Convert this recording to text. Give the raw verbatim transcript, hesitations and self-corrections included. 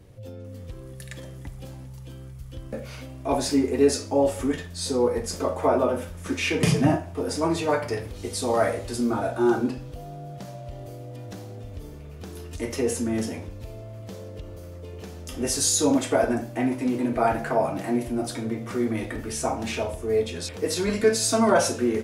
Obviously it is all fruit, so it's got quite a lot of fruit sugars in it, but as long as you're active, it's alright, it doesn't matter, and it tastes amazing. This is so much better than anything you're going to buy in a carton, anything that's going to be pre-made, going to be sat on the shelf for ages. It's a really good summer recipe.